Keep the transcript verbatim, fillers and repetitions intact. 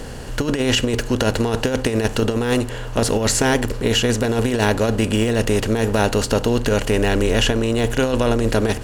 Tud és mit kutat ma a történettudomány az ország és részben a világ addigi életét megváltoztató történelmi eseményekről, valamint a